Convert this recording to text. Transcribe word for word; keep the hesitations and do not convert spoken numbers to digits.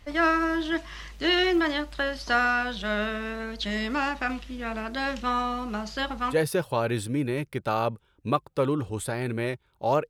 D'une manière très sage, j'ai ma femme qui a là devant ma servante. जैसे ख्वारिज़मी ने किताब मक़तलुल हुसैन में और